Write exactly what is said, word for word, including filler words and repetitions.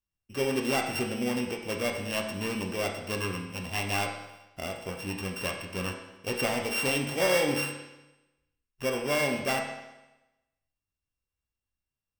go into the office in the morning, get plugged off in the afternoon, and go out to dinner and, and hang out uh, for a few drinks after dinner. It's all the same clothes. Go to Rome, Doc